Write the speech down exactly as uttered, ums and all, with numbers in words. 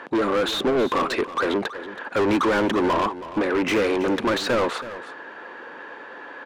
We are a small party at present, only Grandmamma, Mary Jane, and myself.